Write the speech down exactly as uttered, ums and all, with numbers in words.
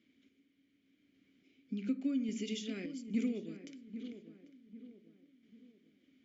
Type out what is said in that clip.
Никакой не заряжаюсь, не робот.